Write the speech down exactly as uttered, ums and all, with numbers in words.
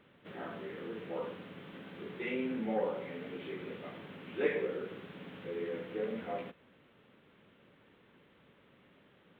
Company of report with Dean Moore in Ziegler, the uh, given company.